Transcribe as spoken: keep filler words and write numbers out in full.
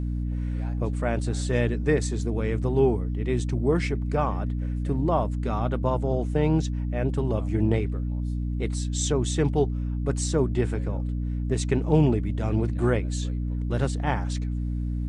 Pope Francis said, "This is the way of the Lord. It is to worship God, to love God above all things, and to love your neighbor. It's so simple, but so difficult. This can only be done with grace. Let us ask